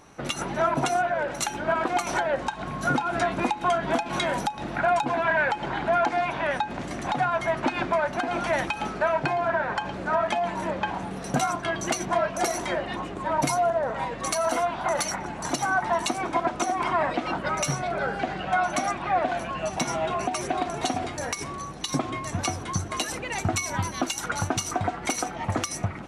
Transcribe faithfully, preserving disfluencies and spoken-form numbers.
No borders, no nation. Stop the deportation. No borders, no nation. Stop the deportation. No borders, no nation. Stop the deportation. No borders, no nation. Stop the deportation. No borders, no nation. What a good idea right now.